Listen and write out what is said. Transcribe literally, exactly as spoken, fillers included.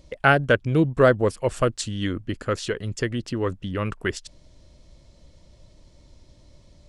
Add that no bribe was offered to you because your integrity was beyond question.